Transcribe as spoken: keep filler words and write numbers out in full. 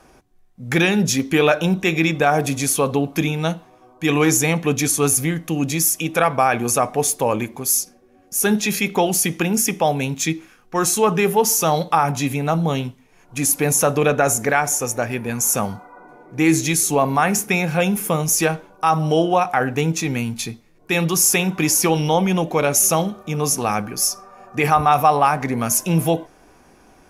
Grande pela integridade de sua doutrina, pelo exemplo de suas virtudes e trabalhos apostólicos. Santificou-se principalmente por sua devoção à Divina Mãe, dispensadora das graças da redenção. Desde sua mais tenra infância, amou-a ardentemente, tendo sempre seu nome no coração e nos lábios. Derramava lágrimas, invocando